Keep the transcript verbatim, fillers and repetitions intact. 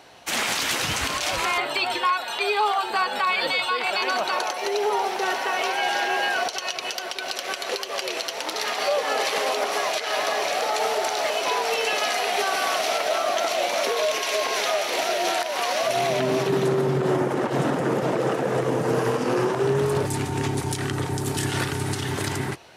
Merti knappi Honda Teilnehmerinnen und Teilnehmerinnen und